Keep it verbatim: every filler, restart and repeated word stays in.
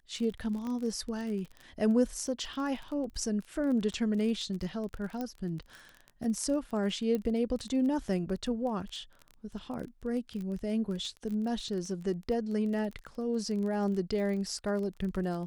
She had come all this way, and with such high hopes and firm determination to help her husband, and so far she had been able to do nothing but to watch, with a heart breaking with anguish, the meshes of the deadly net closing round the daring Scarlet Pimpernel.